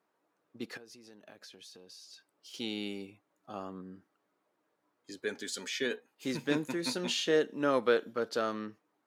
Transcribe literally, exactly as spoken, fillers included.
because he's an exorcist, he um he's been through some shit. He's been through some shit. No, but but um